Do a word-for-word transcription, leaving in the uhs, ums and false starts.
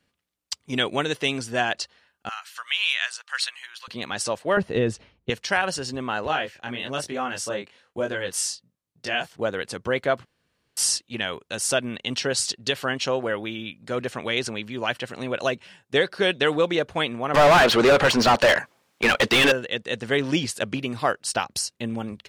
you know, one of the things that uh, for me as a person who's looking at my self-worth is if Travis isn't in my life, I mean, and let's be honest, like whether it's death, whether it's a breakup, it's, you know, a sudden interest differential where we go different ways and we view life differently. Like there could, there will be a point in one of our lives where the other person's not there. You know, at the end of the, at, at the very least, a beating heart stops in one